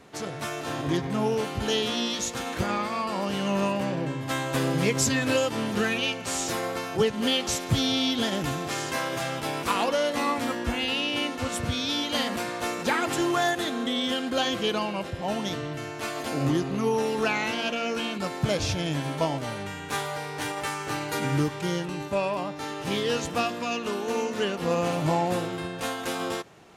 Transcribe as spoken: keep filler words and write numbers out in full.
with no place to call your own, mixing up drinks with mixed feelings. All along the pain was peeling down to an Indian blanket on a pony with no rider in the flesh and bone, looking for his Buffalo River home.